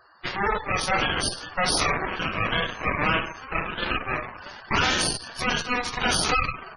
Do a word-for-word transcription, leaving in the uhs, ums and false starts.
Outras áreas da saúde, também, trabalho, da vida. Mas, só estamos começando.